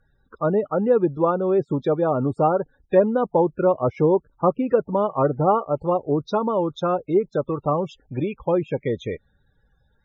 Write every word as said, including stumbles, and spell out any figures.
અને અન્ય વિદ્વાનોએ સૂચવ્યા અનુસાર તેમના પૌત્ર અશોક હકીકતમાં અડધા અથવા ઓછામાં ઓછા એક ચતુર્થાંશ ગ્રીક હોઈ શકે છે.